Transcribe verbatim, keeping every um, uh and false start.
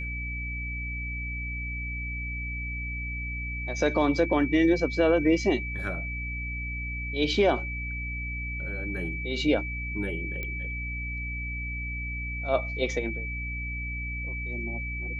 ऐसा कौन सा कॉन्टिनेंट में सबसे ज्यादा देश हैं? हाँ। एशिया। अ, नहीं। एशिया। नहीं नहीं नहीं। अ, एक सेकंड पे। Okay, north America.